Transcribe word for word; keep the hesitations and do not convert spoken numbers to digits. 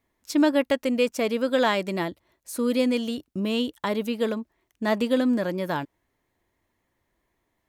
പശ്ചിമഘട്ടത്തിന്റെ ചരിവുകളായതിനാൽ Suryanelli May അരുവികളും നദികളും നിറഞ്ഞതാണ്.